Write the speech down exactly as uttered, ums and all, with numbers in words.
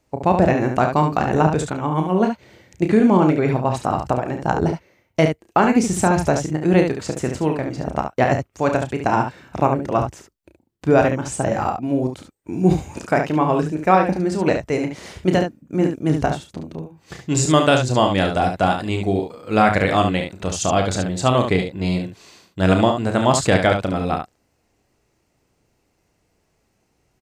paperinen tai kankainen läpyskä naamalle, niin kyllä mä oon niinku ihan vastaanottavainen tälle. Et ainakin se säästäisi ne yritykset siltä sulkemiselta ja että voitaisiin pitää ravintolat pyörimässä ja muut, muut kaikki mahdolliset, mitkä aikaisemmin suljettiin. Niin mitä, miltä tässä tuntuu? No siis mä oon täysin samaa mieltä, että niin kuin lääkäri Anni tuossa aikaisemmin sanoikin, niin näillä, näitä maskeja käyttämällä